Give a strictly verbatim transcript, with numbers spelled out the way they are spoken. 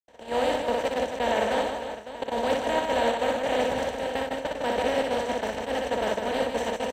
y hoy por ser escalada, como muestra de la mejor materia de concentración de nuestro patrimonio que se